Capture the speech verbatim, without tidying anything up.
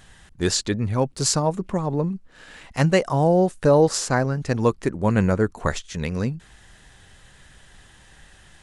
This didn't help to solve the problem, and they all fell silent and looked at one another questioningly.